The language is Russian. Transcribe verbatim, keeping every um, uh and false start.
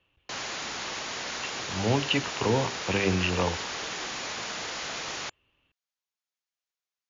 мультик про рейнджеров